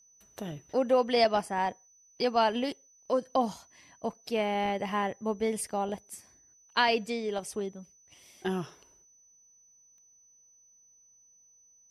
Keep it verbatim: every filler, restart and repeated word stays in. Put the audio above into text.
Typ. Och då blir jag bara så här, jag bara, och, oh, och eh, det här mobilskalet. Ideal of Sweden. Ja.